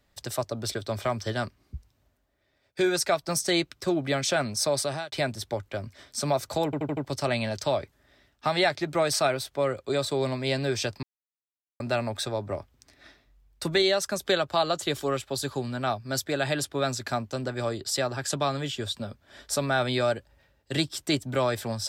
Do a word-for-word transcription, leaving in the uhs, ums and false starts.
efter fatta beslut om framtiden. Huvudskapten Stig Torbjörnsen sa så här till N T Sporten, som haft koll på talängen ett tag. Han var jäkligt bra i Sarpsborg och jag såg honom i en U tjugoett där han också var bra. Tobias kan spela på alla tre forwardspositionerna, men spelar helst på vänsterkanten där vi har Sead Haksabanovic just nu, som även gör riktigt bra ifrån sig.